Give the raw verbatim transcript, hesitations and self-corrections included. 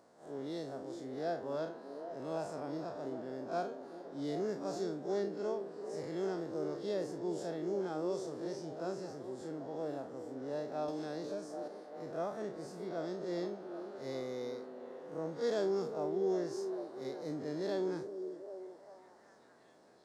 Oye, la posibilidad de poder tener las herramientas para implementar y en un espacio de encuentro se genera una metodología que se puede usar en una, dos o tres instancias en función un poco de la profundidad de cada una de ellas, que trabajan específicamente en eh, romper algunos tabúes, eh, entender algunas